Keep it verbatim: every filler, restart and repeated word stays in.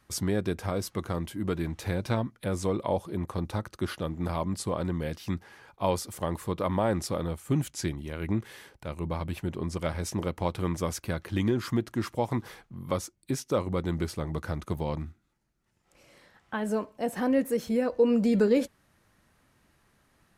Mehr Details bekannt über den Täter. Er soll auch in Kontakt gestanden haben zu einem Mädchen aus Frankfurt am Main, zu einer fünfzehnjährigen. Darüber habe ich mit unserer Hessen-Reporterin Saskia Klingelschmidt gesprochen. Was ist darüber denn bislang bekannt geworden? Also es handelt sich hier um die Berichte